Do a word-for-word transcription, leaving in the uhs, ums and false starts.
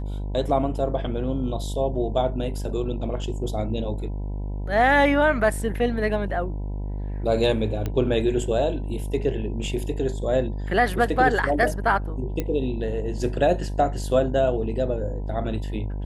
هيطلع منطقة أربح مليون نصاب، وبعد ما يكسب يقول له أنت مالكش فلوس عندنا وكده. ايوه بس الفيلم ده جامد قوي. ده جامد يعني، كل ما يجي له سؤال يفتكر، مش يفتكر السؤال، فلاش باك يفتكر بقى السؤال الاحداث ده، بتاعته. يفتكر ال- الذكريات بتاعت السؤال ده والإجابة اتعملت فيه.